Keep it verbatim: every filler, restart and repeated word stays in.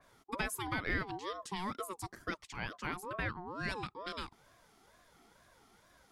The best thing about Air of June too is it's a quick charge, it's about one minute.